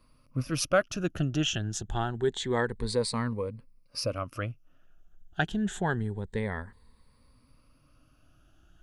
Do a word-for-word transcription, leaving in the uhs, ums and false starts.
"With respect to the conditions upon which you are to possess Arnwood," said Humphrey, "I can inform you what they are.